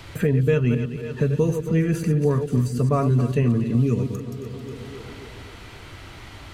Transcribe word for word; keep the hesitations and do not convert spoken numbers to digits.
and Berry had both previously worked with Saban Entertainment in Europe.